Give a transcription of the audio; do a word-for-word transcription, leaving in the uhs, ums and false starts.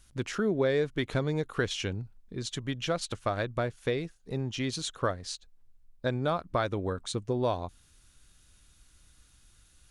The true way of becoming a Christian is to be justified by faith in Jesus Christ, and not by the works of the law.